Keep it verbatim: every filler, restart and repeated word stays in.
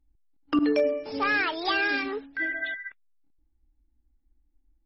sayang.